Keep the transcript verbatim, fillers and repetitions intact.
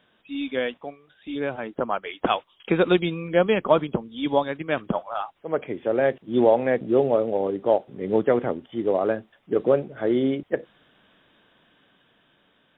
嘅公司咧係皺埋眉頭。其實裏邊有咩改變同以往有啲咩唔同啊？咁啊，其實咧以往咧，如果我喺外國嚟澳洲投資嘅話咧，若果喺一